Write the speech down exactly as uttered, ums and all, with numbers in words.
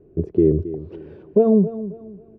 It's game. Well,